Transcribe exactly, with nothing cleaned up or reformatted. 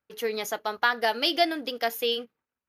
culture niya sa Pampanga, may gano'n din kasing